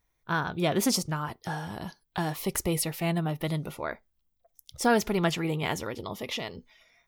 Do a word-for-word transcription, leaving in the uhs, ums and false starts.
Um, yeah, this is just not uh, a fic space or fandom I've been in before. So I was pretty much reading it as original fiction.